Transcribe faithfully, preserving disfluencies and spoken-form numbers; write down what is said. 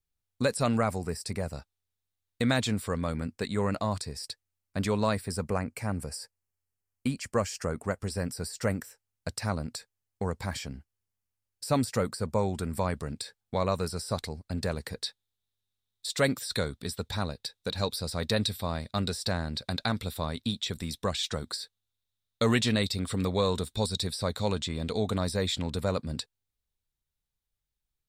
Let's unravel this together. Imagine for a moment that you're an artist and your life is a blank canvas. Each brushstroke represents a strength, a talent, or a passion. Some strokes are bold and vibrant, while others are subtle and delicate. Strength scope is the palette that helps us identify, understand, and amplify each of these brushstrokes. Originating from the world of positive psychology and organizational development,